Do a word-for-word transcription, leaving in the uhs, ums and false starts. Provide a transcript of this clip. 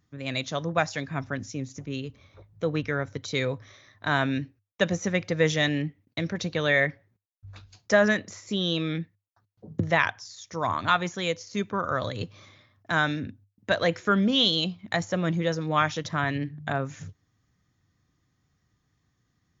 the N H L. The Western Conference seems to be the weaker of the two. Um, the Pacific Division in particular doesn't seem that strong. Obviously, it's super early. Um, but like for me, as someone who doesn't watch a ton of